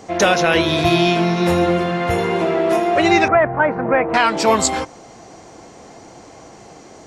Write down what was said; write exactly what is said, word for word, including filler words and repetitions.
When you need a great price and great car insurance,